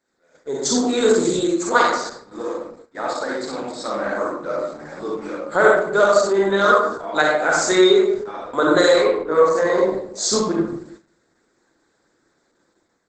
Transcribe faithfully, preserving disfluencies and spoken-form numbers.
In two years, he hit it twice. Look, y'all stay tuned to some of that Herb Production, man. A little bit of Herb Production in there. Like I said, my name, you know what I'm saying? Super